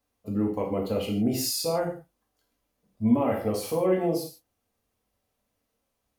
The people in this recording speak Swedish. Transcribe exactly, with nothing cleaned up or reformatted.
Det beror på att man kanske missar marknadsföringens